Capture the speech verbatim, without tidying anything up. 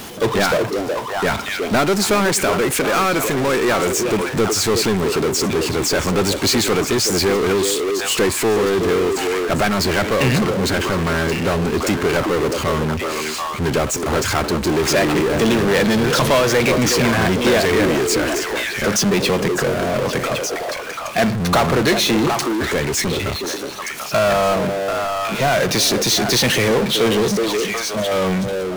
Ook ja, ja, nou dat is wel herstelbaar. Ik vind, ah, dat vind ik mooi. Ja, dat, dat, dat is wel slim dat je dat, dat je dat zegt. Want dat is precies wat het is. Het is heel, heel straightforward. Heel, ja, bijna als een rapper ook, zou ik maar zeggen. Maar dan het type rapper wat gewoon uh, inderdaad hard gaat op delivery. Exactly, en, delivery. En in dit geval is denk ik misschien ja, niet per se hoe je het zegt. Ja. Dat is een beetje wat ik, uh, wat ik had. En qua productie... Oké, okay, dat vind ik wel. Uh, ja, het is, het, is, het is een geheel, sowieso. Um,